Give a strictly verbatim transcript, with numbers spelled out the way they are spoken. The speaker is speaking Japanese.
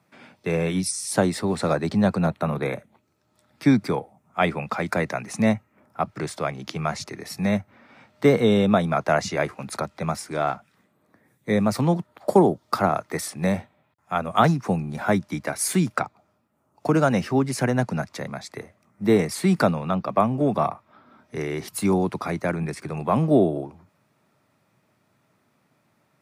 で、一切操作ができなくなったので、急遽 iPhone 買い替えたんですね。Apple Store に行きましてですね。で、えー、まあ今新しい iPhone 使ってますが、えー、まあその頃からですね、あの iPhone に入っていた Suica、これがね、表示されなくなっちゃいまして。で、Suicaのなんか番号が、えー、必要と書いてあるんですけども、番号